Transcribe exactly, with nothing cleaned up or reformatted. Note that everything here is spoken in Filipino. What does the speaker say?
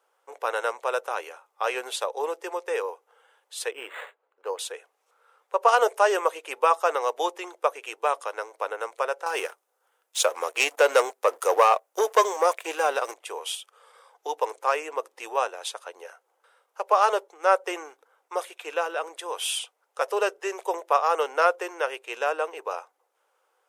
ang pananampalataya ayon sa First Timoteo six twelve. Papaano tayo makikibaka ng mabuting pakikibaka ng pananampalataya? Sa magitan ng paggawa upang makilala ang Diyos, upang tayo magtiwala sa Kanya. Papaano natin makikilala ang Diyos? Katulad din kung paano natin nakikilala ang iba,